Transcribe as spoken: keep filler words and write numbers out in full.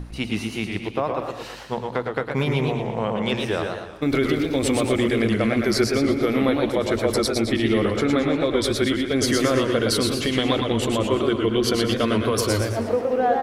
dесяти депутатов, ну, как, как минимум, nельзя. Între timp, consumatorii de medicamente se plâng că nu mai pot face față scumpirilor. Cel mai mult au de suferit pensionarii, care sunt cei mai mari consumatori de produse medicamentoase.